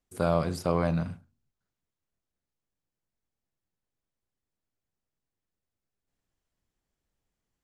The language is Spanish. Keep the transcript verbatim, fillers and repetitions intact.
Está, está buena.